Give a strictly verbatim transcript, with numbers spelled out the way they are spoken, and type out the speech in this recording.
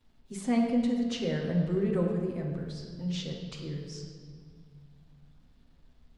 He sank into the chair and brooded over the embers and shed tears.